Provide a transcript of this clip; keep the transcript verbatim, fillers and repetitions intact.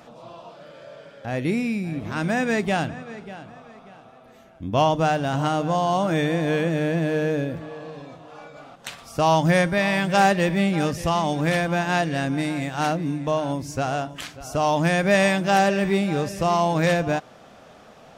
علی همه بگن باب الهواه صاحب قلبی و صاحب علمی عباس صاحب قلبی و صاحب